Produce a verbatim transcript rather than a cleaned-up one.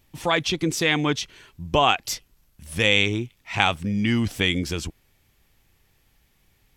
fried chicken sandwich, but they have new things as well.